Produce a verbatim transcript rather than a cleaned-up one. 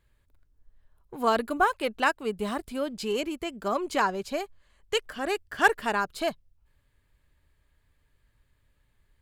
વર્ગમાં કેટલાક વિદ્યાર્થીઓ જે રીતે ગમ ચાવે છે તે ખરેખર ખરાબ છે.